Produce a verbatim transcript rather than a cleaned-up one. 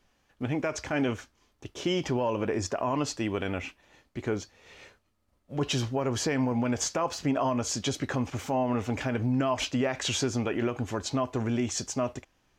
And I think that's kind of the key to all of it, is the honesty within it, because, which is what I was saying, when, when it stops being honest, it just becomes performative and kind of not the exorcism that you're looking for. It's not the release, it's not the,